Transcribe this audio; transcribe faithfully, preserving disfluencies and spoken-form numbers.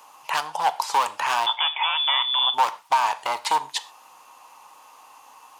ทั้งหกส่วนท้ายบทบาทและชื่นชม